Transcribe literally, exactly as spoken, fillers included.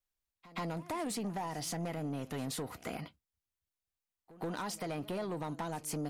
Hän on täysin väärässä merenneitojen suhteen. Kun astelen kelluvan palatsimme